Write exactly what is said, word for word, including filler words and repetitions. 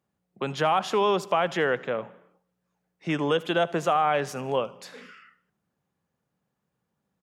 When Joshua was by Jericho, he lifted up his eyes and looked.